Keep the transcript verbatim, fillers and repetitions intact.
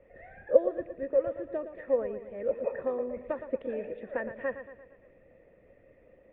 All the, we've got lots of dog toys here, lots of Kongs, Buster Cubes, which are fantastic.